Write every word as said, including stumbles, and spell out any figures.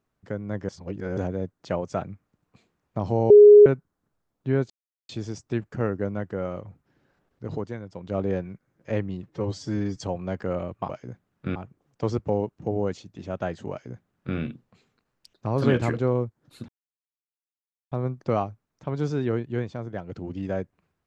跟那个什么的还在交战，然后因为其实 Steve Kerr 跟那个火箭的总教练 Amy 都是从那个马来的，嗯、啊，都是波波波维奇底下带出来的，嗯，然后所以他们就，他们对啊，他们就是有有点像是两个徒弟在